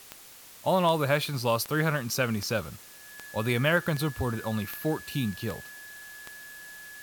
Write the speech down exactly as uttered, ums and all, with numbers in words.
All in all, the Hessians lost three hundred seventy-seven, while the Americans reported only fourteen killed.